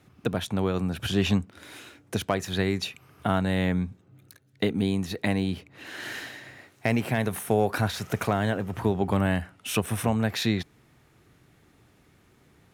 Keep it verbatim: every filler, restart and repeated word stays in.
the best in the world in this position, despite his age, and um, it means any any kind of forecasted decline that Liverpool were going to suffer from next season